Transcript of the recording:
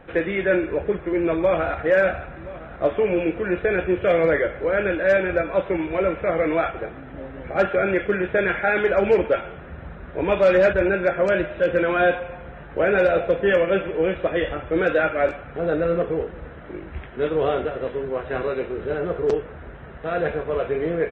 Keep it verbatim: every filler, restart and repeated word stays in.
شديدا وقلت إن الله أحياء أصوم من كل سنة شهر رجب، وأنا الآن لم أصم ولو شهرا واحدا، فحسيت أني كل سنة حامل أو مرضع، ومضى لهذا النذر حوالي تسع سنوات وأنا لا أستطيع وغير صحيحة، فماذا أفعل؟ هذا النذر مكروه، نذرها أن تصوم شهر رجب كل سنة مكروه، فعلى كفارة يمين